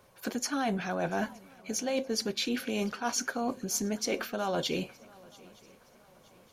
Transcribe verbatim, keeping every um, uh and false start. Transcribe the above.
For the time, however, his labours were chiefly in classical and Semitic philology.